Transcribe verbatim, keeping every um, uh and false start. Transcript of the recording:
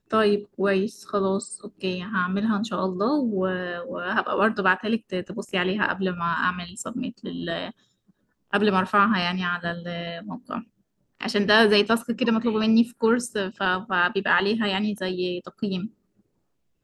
طيب كويس، خلاص اوكي هعملها ان شاء الله، و... وهبقى برضه بعتلك ت- تبصي عليها قبل ما اعمل سبميت لل... قبل ما ارفعها يعني على الموقع، عشان ده زي تاسك كده مطلوب مني في كورس، ف... فبيبقى عليها يعني زي تقييم.